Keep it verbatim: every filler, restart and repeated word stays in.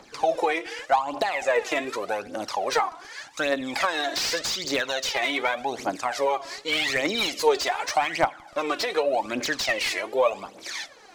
头盔，然后戴在天主的头上。这你看十七节的前一半部分，他说以人意做甲穿上。那么这个我们之前学过了嘛？